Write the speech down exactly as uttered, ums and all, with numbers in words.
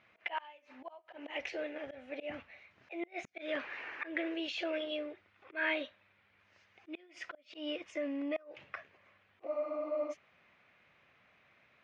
Guys, welcome back to another video. In this video, I'm going to be showing you my new squishy. It's a milk.